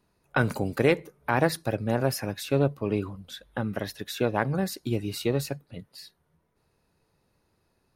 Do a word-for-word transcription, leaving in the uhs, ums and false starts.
En concret, ara es permet la selecció de polígons, amb restricció d'angles i edició de segments.